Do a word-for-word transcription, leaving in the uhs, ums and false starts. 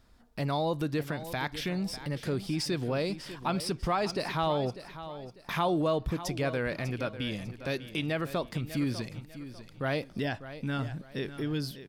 and all of the different factions in a cohesive way, I'm surprised at how how well put together it ended up being. That it never felt confusing, right? Yeah, no, it, it was